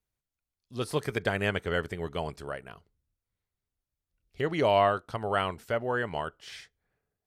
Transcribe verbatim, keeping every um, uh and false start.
let's look at the dynamic of everything we're going through right now. Here we are, come around February or March,